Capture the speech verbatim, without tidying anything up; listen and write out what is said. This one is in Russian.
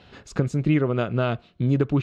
сконцентрирована на недопущении